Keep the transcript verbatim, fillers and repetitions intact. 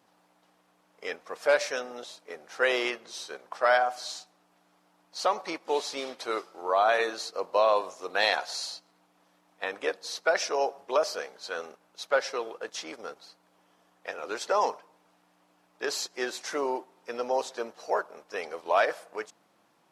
in professions, in trades, and crafts, some people seem to rise above the mass and get special blessings and special achievements, and others don't. This is true in the most important thing of life, which